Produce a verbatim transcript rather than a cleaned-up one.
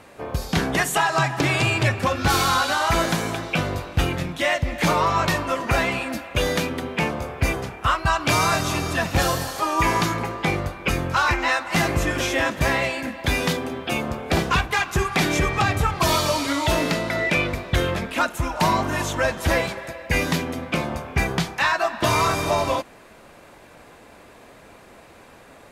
Yes, I like pina coladas and getting caught in the rain. I'm not much into health food, I am into champagne. I've got to get you by tomorrow noon and cut through all this red tape at a bar full of